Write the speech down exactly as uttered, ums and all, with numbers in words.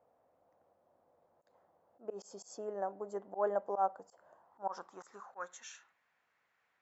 бейся сильно будет больно плакать может если хочешь